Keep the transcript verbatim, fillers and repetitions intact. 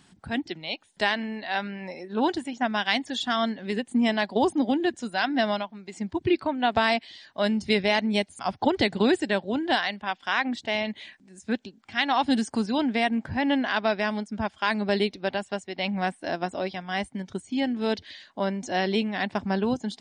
könnt demnächst, dann ähm, lohnt es sich da mal reinzuschauen. Wir sitzen hier in einer großen Runde zusammen, wir haben auch noch ein bisschen Publikum dabei und wir werden jetzt aufgrund der Größe der Runde ein paar Fragen stellen. Es wird keine offene Diskussion werden können, aber wir haben uns ein paar Fragen überlegt über das, was wir denken, was, was euch am meisten interessieren wird und äh, legen einfach mal los und